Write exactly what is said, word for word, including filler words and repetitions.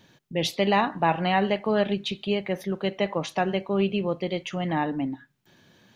Bestela, barnealdeko herri txikiek ez lukete kostaldeko hiri boteretsuen ahalmena.